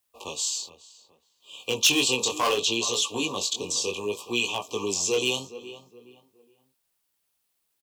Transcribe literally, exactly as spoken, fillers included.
purpose. In choosing to follow Jesus, we must consider if we have the resilience